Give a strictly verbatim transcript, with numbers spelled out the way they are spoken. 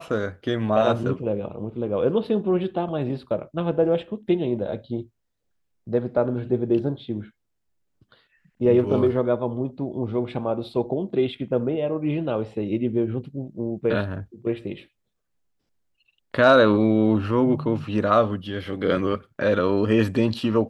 Que Era massa. muito legal, era muito legal. Eu não sei por onde tá mais isso, cara. Na verdade, eu acho que eu tenho ainda aqui. Deve estar nos meus D V Ds antigos. E aí eu também Boa. jogava muito um jogo chamado Socon três, que também era original, esse aí. Ele veio junto com o Play- Aham. o PlayStation. Cara, o jogo que eu virava o dia jogando era o Resident Evil